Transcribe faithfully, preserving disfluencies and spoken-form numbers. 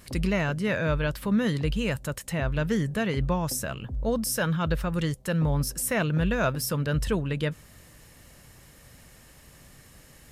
glädje över att få möjlighet att tävla vidare i Basel. Oddsen hade favoriten Måns Zelmerlöw som den troliga